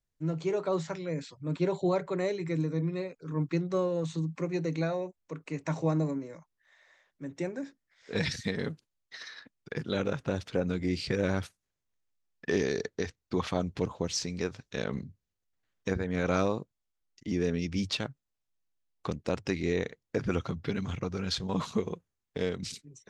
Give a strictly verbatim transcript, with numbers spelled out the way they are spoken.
No quiero causarle eso. No quiero jugar con él y que le termine rompiendo su propio teclado porque está jugando conmigo. ¿Me entiendes? Eh, la verdad estaba esperando que dijeras eh, es tu afán por jugar Singed. Em, es de mi agrado y de mi dicha contarte que es de los campeones más rotos en ese modo de juego. Em,